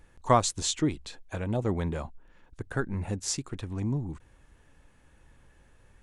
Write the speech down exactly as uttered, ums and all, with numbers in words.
Across the street, at another window, the curtain had secretively moved.